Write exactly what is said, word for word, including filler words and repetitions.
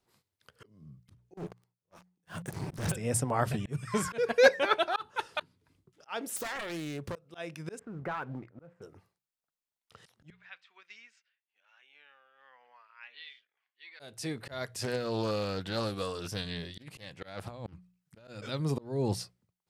That's the A S M R for you. I'm sorry, but like this has gotten me. Listen, you have two of these. You got two cocktail uh, Jelly Bellas in you. You can't drive home. That, them's the rules.